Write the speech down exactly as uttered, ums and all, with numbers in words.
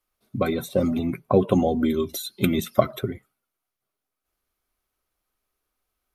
by assembling automobiles in his factory.